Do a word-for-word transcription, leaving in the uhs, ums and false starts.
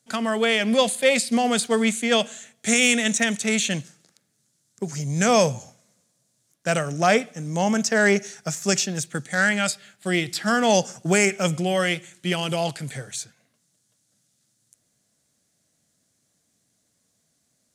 come our way, and we'll face moments where we feel pain and temptation. But we know that our light and momentary affliction is preparing us for the eternal weight of glory beyond all comparison.